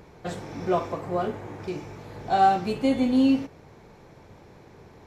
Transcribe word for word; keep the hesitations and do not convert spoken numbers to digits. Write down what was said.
block पखवाल के बीते दिनी